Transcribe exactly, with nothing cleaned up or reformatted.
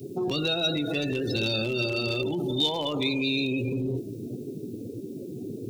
وذلك جزاء الظالمين.